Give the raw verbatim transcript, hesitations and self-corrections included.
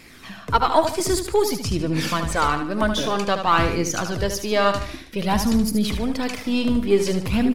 Aber auch dieses Positive, muss man sagen, wenn man schon dabei ist. Also, dass wir, wir lassen uns nicht runterkriegen, wir sind Kämpfer.